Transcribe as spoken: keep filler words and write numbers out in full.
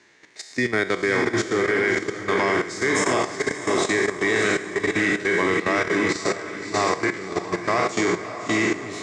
S time da bi uspio nabaviti sredstva, kroz jedno vrijeme bi trebali raditi na pripremu dokumentaciju i